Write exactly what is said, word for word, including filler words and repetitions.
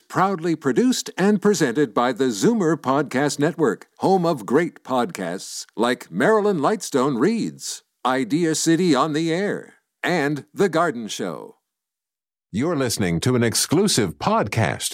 Proudly produced and presented by the Zoomer Podcast Network, home of great podcasts like Marilyn Lightstone Reads, Idea City on the Air, and The Garden Show. You're listening to an exclusive podcast